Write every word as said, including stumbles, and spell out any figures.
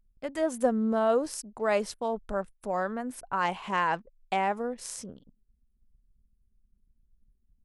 It is the most graceful performance I have ever seen.